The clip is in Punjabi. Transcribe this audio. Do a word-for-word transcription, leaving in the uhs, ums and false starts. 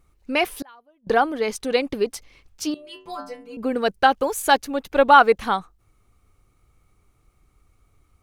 ਮੈਂ ਫ਼ਲਾਵਰ ਡਰੱਮ ਰੈਸਟੋਰੈਂਟ ਵਿੱਚ ਚੀਨੀ ਭੋਜਨ ਦੀ ਗੁਣਵੱਤਾ ਤੋਂ ਸੱਚਮੁੱਚ ਪ੍ਰਭਾਵਿਤ ਹਾਂ।